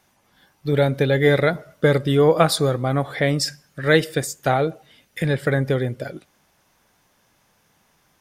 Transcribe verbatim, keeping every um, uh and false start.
Durante la guerra perdió a su hermano Heinz Riefenstahl en el frente oriental.